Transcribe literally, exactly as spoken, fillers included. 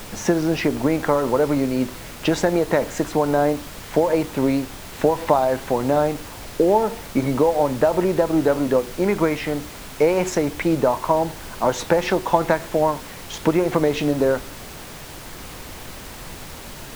citizenship, green card, whatever you need, just send me a text, six one nine, four eight three, four five four nine, or you can go on w w w dot immigration asap dot com, our special contact form. Just put your information in there.